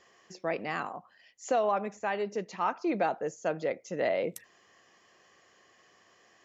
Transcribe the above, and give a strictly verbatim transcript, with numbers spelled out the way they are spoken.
right now. So I'm excited to talk to you about this subject today.